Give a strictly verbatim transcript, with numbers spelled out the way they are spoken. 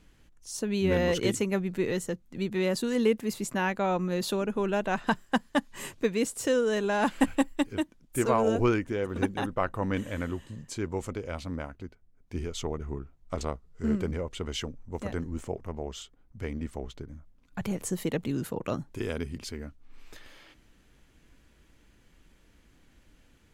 Så vi, øh, måske... jeg tænker, vi, bevæger, altså, vi bevæger os ud i lidt, hvis vi snakker om øh, sorte huller, der har bevidsthed, eller... Det var overhovedet ikke det, jeg ville hen. Jeg vil bare komme med en analogi til, hvorfor det er så mærkeligt, det her sorte hul. Altså øh, mm. den her observation. Hvorfor ja. den udfordrer vores vanlige forestillinger. Og det er altid fedt at blive udfordret. Det er det helt sikkert.